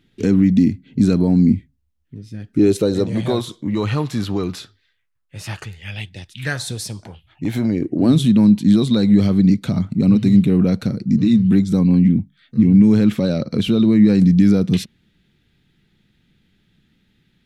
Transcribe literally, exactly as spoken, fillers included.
every day is about me. Exactly. Yes, that is about, because health. Your health is wealth. Exactly. I like that. That's so simple. You feel me? Once you don't, it's just like you're having a car. You are not taking care of that car. The day it breaks down on you, mm-hmm. you know hellfire, especially when you are in the desert or something.